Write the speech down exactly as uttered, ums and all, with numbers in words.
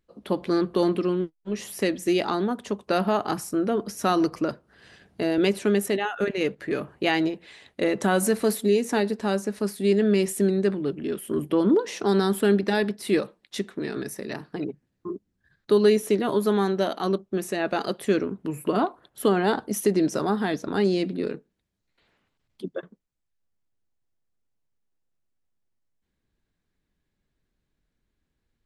toplanıp dondurulmuş sebzeyi almak çok daha aslında sağlıklı. E, Metro mesela öyle yapıyor. Yani e, taze fasulyeyi sadece taze fasulyenin mevsiminde bulabiliyorsunuz. Donmuş, ondan sonra bir daha bitiyor. Çıkmıyor mesela. Hani dolayısıyla o zaman da alıp mesela ben atıyorum buzluğa. Sonra istediğim zaman her zaman yiyebiliyorum gibi.